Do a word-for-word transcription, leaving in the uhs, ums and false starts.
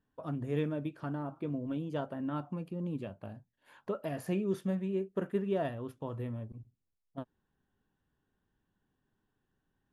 अंधेरे में भी खाना आपके मुंह में ही जाता है, नाक में क्यों नहीं जाता है? तो ऐसे ही उसमें भी एक प्रक्रिया है, उस पौधे में भी। हाँ,